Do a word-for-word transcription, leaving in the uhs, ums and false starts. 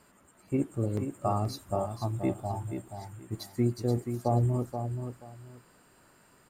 He played bass for Humpy Bomb, which featured former